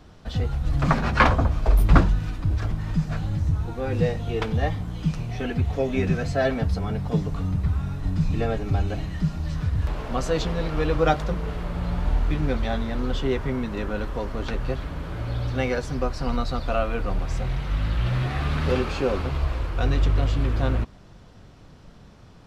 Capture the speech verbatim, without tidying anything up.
Şey. Bu böyle yerinde. Şöyle bir kol yeri vesaire mi yapsam, hani kolluk. Bilemedim ben de. Masayı şimdilik böyle bıraktım. Bilmiyorum yani, yanına şey yapayım mı diye, böyle kol koyacak yer. Yine gelsin baksın, ondan sonra karar verir olmazsa. Böyle bir şey oldu. Ben de çıktan şimdi bir tane